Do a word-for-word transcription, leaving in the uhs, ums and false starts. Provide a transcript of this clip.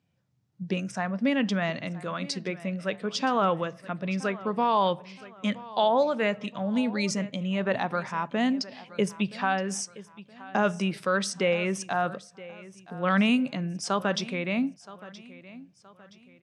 being signed with management and going to big things like Coachella with companies like Revolve. In all of it, the only reason any of it ever happened is because of the first days of learning and self-educating